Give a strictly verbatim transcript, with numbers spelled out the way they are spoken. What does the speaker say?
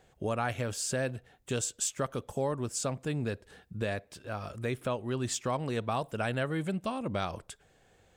what I have said just struck a chord with something that, that uh, they felt really strongly about that I never even thought about.